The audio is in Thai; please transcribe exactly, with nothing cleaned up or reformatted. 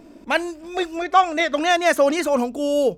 มันไม่ไม่ต้องเนี่ยตรงเนี้ยเนี่ยโซนนี้โซนของกู